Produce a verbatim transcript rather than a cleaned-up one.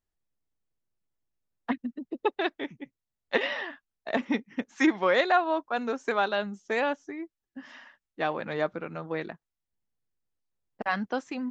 Si vuela vos cuando se balancea así. Ya bueno, ya, pero no vuela. Tanto sin